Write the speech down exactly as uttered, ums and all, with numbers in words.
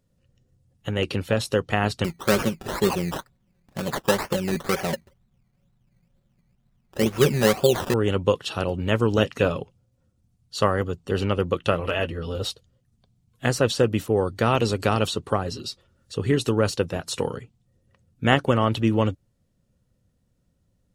and they confess their past and present decisions and express their need for help. They've written their whole story in a book titled Never Let Go. Sorry, but there's another book title to add to your list. As I've said before, God is a God of surprises, so here's the rest of that story. Mac went on to be one of